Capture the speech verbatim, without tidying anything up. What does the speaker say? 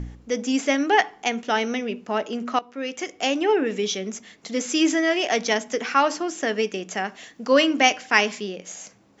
The December employment report incorporated annual revisions to the seasonally adjusted household survey data going back five years